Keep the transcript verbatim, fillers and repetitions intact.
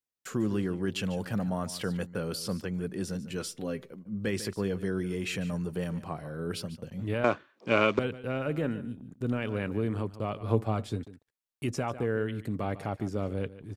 truly original kind of monster mythos, something that isn't just like basically a variation on the vampire or something. Yeah, uh, but uh, again, The Nightland, William Hope, Hope Hodgson, it's out there. You can buy copies of it.